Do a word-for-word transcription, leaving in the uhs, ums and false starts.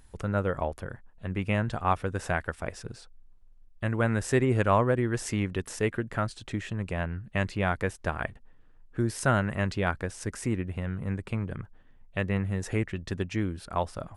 built another altar, and began to offer the sacrifices. And when the city had already received its sacred constitution again, Antiochus died, whose son Antiochus succeeded him in the kingdom, and in his hatred to the Jews also.